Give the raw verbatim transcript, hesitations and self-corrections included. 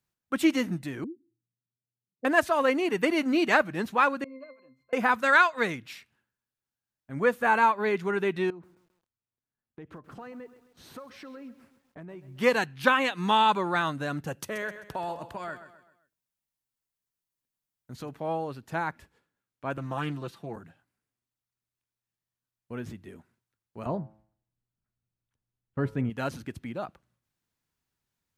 which he didn't do. And that's all they needed. They didn't need evidence. Why would they need evidence? They have their outrage. And with that outrage, what do they do? They proclaim it socially, and they get a giant mob around them to tear Paul apart. And so Paul is attacked by the mindless horde. What does he do? Well, first thing he does is gets beat up.